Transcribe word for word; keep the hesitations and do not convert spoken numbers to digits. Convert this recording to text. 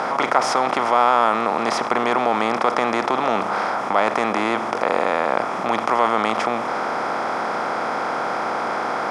aplicação que vá, nesse primeiro momento, atender todo mundo. Vai atender, é, muito provavelmente, um